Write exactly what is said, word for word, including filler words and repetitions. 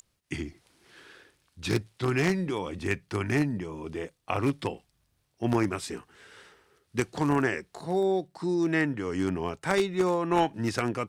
ジェット燃料はジェット燃料であると思いますよ。でこのね航空燃料いうのは大量の二酸化